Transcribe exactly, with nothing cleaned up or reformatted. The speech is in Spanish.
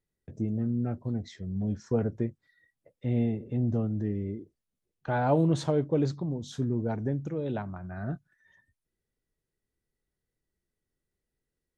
tienen una conexión muy fuerte eh, en donde cada uno sabe cuál es como su lugar dentro de la manada.